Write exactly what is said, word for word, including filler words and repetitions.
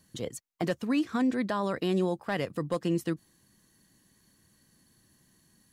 and a three hundred dollars annual credit for bookings through